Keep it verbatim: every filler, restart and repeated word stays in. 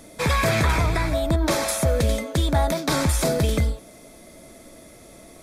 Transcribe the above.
떨리는 목소리 이 맘엔 북소리